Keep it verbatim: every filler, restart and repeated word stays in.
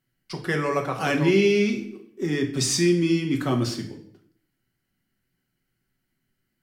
שוקל לא לקחת אותו? אני פסימי מכמה סיבות.